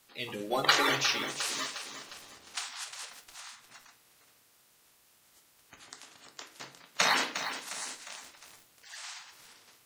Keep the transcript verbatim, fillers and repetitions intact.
into one third sheet.